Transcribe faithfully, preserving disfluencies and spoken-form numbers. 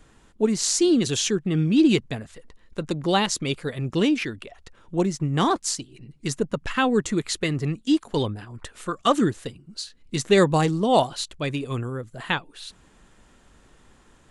What is seen is a certain immediate benefit that the glassmaker and glazier get. What is not seen is that the power to expend an equal amount for other things is thereby lost by the owner of the house.